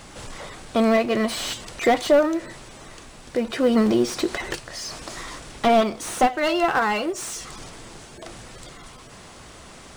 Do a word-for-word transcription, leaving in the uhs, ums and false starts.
and we're going to stretch them between these two pegs. And separate your eyes.